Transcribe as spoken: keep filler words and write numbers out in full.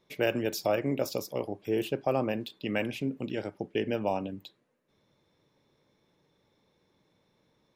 werden wir zeigen, dass das Europäische Parlament die Menschen und ihre Probleme wahrnimmt.